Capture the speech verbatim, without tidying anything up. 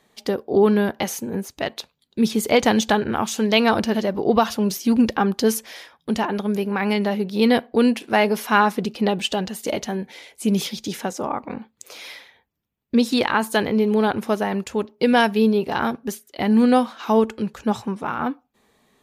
ohne Essen ins Bett. Michis Eltern standen auch schon länger unter der Beobachtung des Jugendamtes, unter anderem wegen mangelnder Hygiene und weil Gefahr für die Kinder bestand, dass die Eltern sie nicht richtig versorgen. Michi aß dann in den Monaten vor seinem Tod immer weniger, bis er nur noch Haut und Knochen war.